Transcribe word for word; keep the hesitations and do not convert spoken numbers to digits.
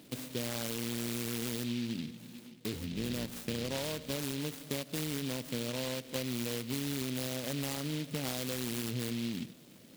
نستعين اهدنا الصراط المستقيم صراط الذين أنعمت عليهم